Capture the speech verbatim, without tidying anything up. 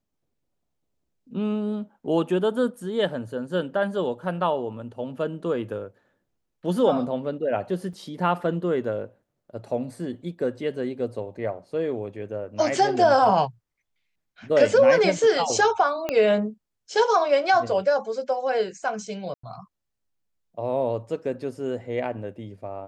嗯，我觉得这职业很神圣，但是我看到我们同分队的，不是我们嗯，同分队啦，就是其他分队的呃同事一个接着一个走掉，所以我觉得哦，哪一天真轮到，的哦。可对，是哪一天轮到问题是，消我，防员消防员要走对，掉，不是都会上新闻吗？哦，这个就是黑暗的地方。